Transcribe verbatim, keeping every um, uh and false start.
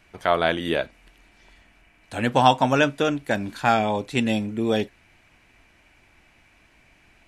ข่าวรายละเอียดตอนนี้พวกเราก็มาเริ่มต้นกันข่าวที่หนึ่งด้วย